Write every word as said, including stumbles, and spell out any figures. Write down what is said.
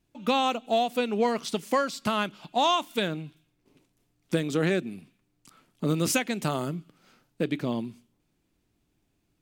God often works the first time, often things are hidden. And then the second time, they become